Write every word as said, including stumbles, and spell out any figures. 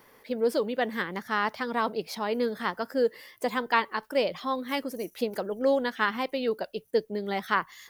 พิมพ์รู้สึกมีปัญหานะคะทางเรามีอีกช้อยหนึ่งค่ะก็คือจะทำการอัปเกรดห้องให้คุณสนิทพิมพ์กับลูกๆนะคะให้ไปอยู่กับอีกตึกหนึ่งเลยค่ะ